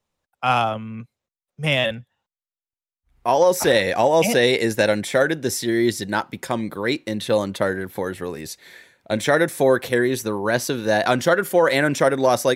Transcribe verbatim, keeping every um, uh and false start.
Um, man. All I'll say, all I'll say is that Uncharted, the series, did not become great until Uncharted four's release. Uncharted four carries the rest of that. Uncharted four and Uncharted Lost